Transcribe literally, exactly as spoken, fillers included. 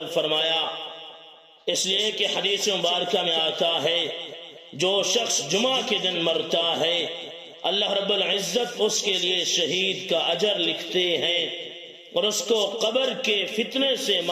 फरमाया, इसलिए कि हदीस मुबारक में आता है जो शख्स जुमा के दिन मरता है अल्लाह रब्बुल इज्जत उसके लिए शहीद का अजर लिखते हैं और उसको कब्र के फितने से